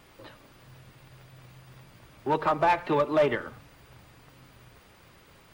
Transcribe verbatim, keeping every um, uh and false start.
We'll come back to it later.